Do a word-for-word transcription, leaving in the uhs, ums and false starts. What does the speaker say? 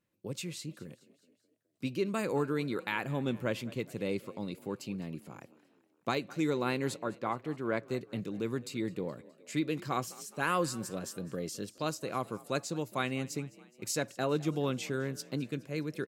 What's your secret? Begin by ordering your at-home impression kit today for only fourteen ninety-five dollars. Bite Clear aligners are doctor-directed and delivered to your door. Treatment costs thousands less than braces, plus they offer flexible financing, accept eligible insurance, and you can pay with your